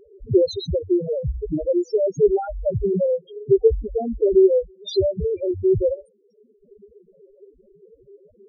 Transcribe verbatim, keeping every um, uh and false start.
कोशिश करती है, मवेशियों से लाभ करती है, लेकिन किसान के लिए शहरी है।